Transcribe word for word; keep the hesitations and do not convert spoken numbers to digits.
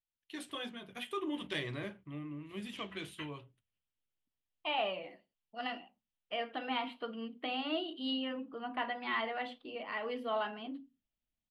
Questões mentais. Acho que todo mundo tem, né? Não, não, não existe uma pessoa. É, né, eu também acho que todo mundo tem, e eu- no caso da minha área, eu acho que ah, o isolamento